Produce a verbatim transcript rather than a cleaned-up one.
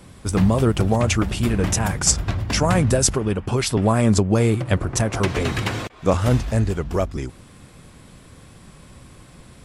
as the mother to launch repeated attacks, trying desperately to push the lions away and protect her baby. The hunt ended abruptly